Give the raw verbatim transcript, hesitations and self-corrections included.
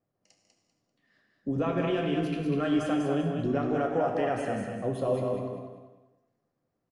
Udaberrian iruzkindu nahi izan nuen Durangorako atera zen, gauza ohiko.